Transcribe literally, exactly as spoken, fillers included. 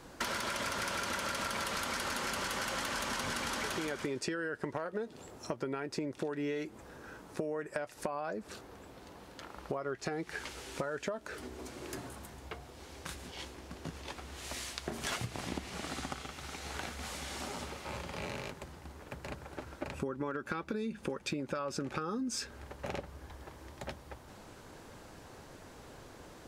Looking at the interior compartment of the nineteen forty-eight Ford F five water tank fire truck. Ford Motor Company, fourteen thousand pounds.